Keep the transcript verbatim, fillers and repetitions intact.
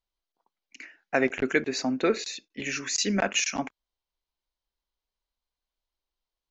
Avec le club de Santos, il joue six matchs en première division.